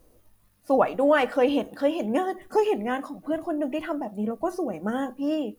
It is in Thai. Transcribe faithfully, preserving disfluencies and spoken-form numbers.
สวยด้วยเคยเห็นเคยเห็นงานเคยเห็นงานของเพื่อนคนนึงที่ทำแบบนี้แล้วก็สวยมากพี่